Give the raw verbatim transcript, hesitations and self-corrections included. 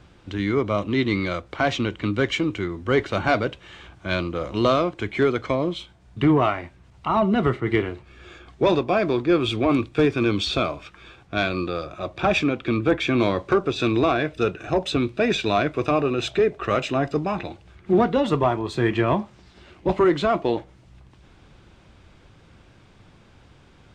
to you about needing a passionate conviction to break the habit and uh, love to cure the cause? Do I? I'll never forget it. Well, the Bible gives one faith in himself and uh, a passionate conviction or purpose in life that helps him face life without an escape crutch like the bottle. What does the Bible say, Joe? Well, for example,